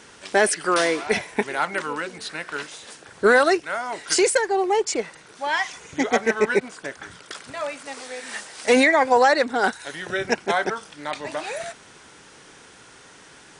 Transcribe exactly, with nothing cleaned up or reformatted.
That's great. I mean, I've never ridden Snickers. Really? No. She's not going to let you. What? You, I've never ridden Snickers. No, he's never ridden it. And you're not going to let him, huh? Have you ridden Piper? Not about.